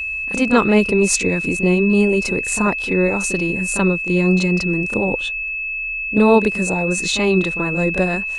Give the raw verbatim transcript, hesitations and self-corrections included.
I did not make a mystery of his name merely to excite curiosity, as some of the young gentlemen thought, nor because I was ashamed of my low birth.